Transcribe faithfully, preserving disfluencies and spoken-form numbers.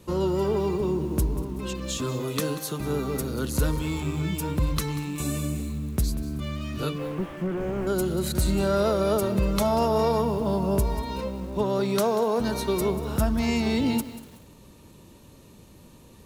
جای تو بر زمین نیست، لب رفتی اما پایان تو همین